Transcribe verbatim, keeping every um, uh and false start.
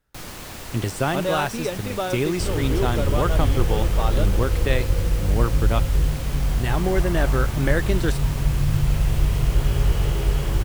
and design glasses to make daily screen time more comfortable and workday more productive. Now more than ever, Americans are